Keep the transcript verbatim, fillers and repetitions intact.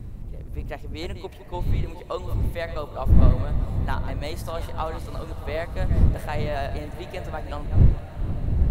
Dan krijg je weer een kopje koffie, dan moet je ook nog een verkoper afkomen. Nou, en meestal als je ouders dan ook nog werken, dan ga je in het weekend, dan maak je dan